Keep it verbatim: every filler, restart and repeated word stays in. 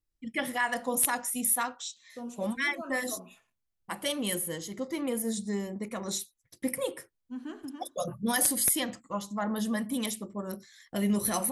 ir carregada com sacos e sacos, Somos com portugueses ou não mantas. somos? Ah, tem mesas. Aquilo tem mesas de, daquelas de piquenique. Uhum, uhum. Pronto, não é suficiente, gosto de levar umas mantinhas para pôr ali no relvado,